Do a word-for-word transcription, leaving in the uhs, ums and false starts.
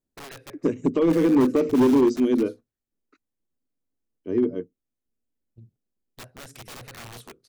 طبعا فاكر ان الطرف ده اسمه ايه ده؟ غريب قوي. لا ناس كتير فاكر على اسود.